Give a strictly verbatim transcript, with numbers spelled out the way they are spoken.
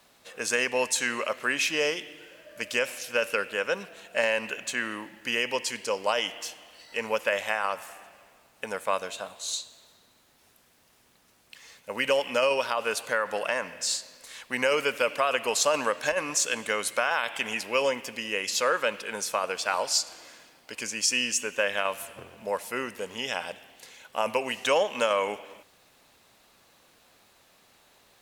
is able to appreciate the gift that they're given and to be able to delight in what they have in their Father's house. Now, we don't know how this parable ends. We know that the prodigal son repents and goes back, and he's willing to be a servant in his father's house because he sees that they have more food than he had. Um, but we don't know